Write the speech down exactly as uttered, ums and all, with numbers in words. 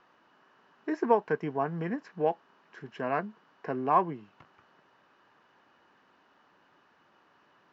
it's about thirty one minutes' walk to Jalan Telawi.